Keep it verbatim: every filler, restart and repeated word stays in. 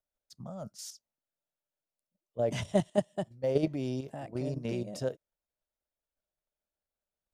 months. Like, maybe That we could be need it. to